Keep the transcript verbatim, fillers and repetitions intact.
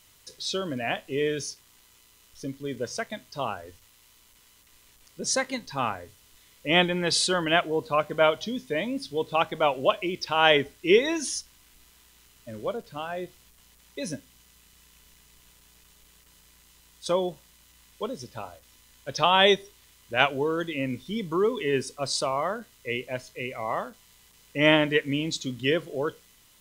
sermonette is simply the second tithe. The second tithe. And in this sermonette, we'll talk about two things. We'll talk about what a tithe is and what a tithe isn't. So, what is a tithe? A tithe, that word in Hebrew is asar, A S A R, and it means to give or